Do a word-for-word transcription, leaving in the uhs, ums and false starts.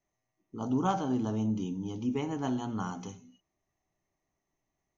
La durata della vendemmia dipende dalle annate.